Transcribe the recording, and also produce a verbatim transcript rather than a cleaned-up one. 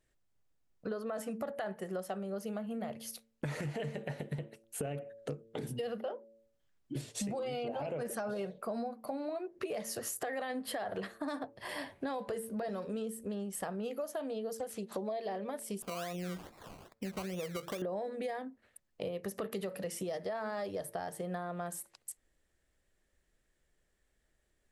Los más importantes, los amigos imaginarios. Exacto. ¿Cierto? Sí, Bueno, claro. pues a ver, ¿cómo, cómo empiezo esta gran charla? No, pues bueno, mis, mis amigos, amigos así como del alma, sí son mis amigos de Colombia, eh, pues porque yo crecí allá y hasta hace nada más